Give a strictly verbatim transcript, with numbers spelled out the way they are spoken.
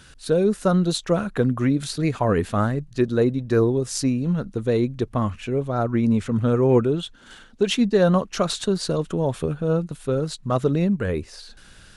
So thunderstruck and grievously horrified did Lady Dilworth seem at the vague departure of Irene from her orders, that she dare not trust herself to offer her the first motherly embrace.